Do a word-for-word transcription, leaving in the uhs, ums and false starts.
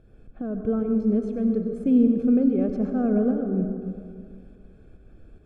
Her blindness rendered the scene familiar to her alone.